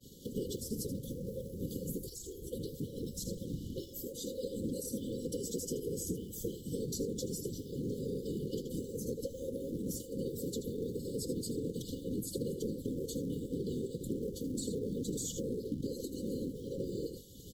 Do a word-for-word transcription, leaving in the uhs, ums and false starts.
The pages that sort of cover it because the customer will definitely mix it. Unfortunately, on this model, it does just take a small flat head to adjust the height there, and it has the dial on the side there featured here where the head's going to tell you what the height instead of doing a quarter turn, now we do a quarter turn, so we're going to straight and back and then all the way